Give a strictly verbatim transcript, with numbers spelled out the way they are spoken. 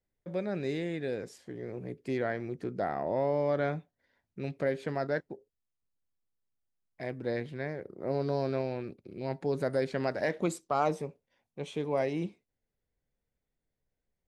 Bananeiras, foi um retiro aí muito da hora, num prédio chamado Eco... É Brejo, né? Ou no, no, numa pousada aí chamada Ecoespaço. Já chegou aí?